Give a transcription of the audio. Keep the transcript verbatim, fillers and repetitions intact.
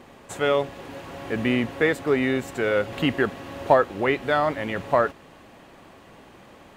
fill. It'd be basically used to keep your part weight down and your part